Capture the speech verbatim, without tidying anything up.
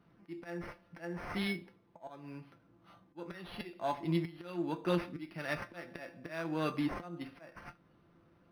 dependency on workmanship of individual workers, we can expect that there will be some defects